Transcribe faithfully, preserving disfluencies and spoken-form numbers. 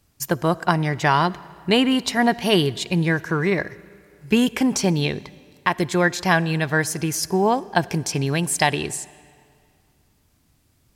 The book on your job? Maybe turn a page in your career. Be continued at the Georgetown University School of Continuing Studies.